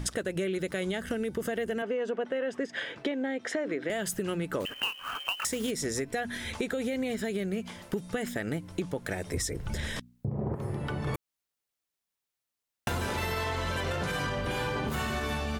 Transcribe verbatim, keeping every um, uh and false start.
Καταγγέλει η δεκαεννιάχρονη που φέρεται να βίαζε ο πατέρας της και να εξέδιδε αστυνομικό. Εξηγήσει ζητά η οικογένεια ηθαγενή που πέθανε υποκράτηση.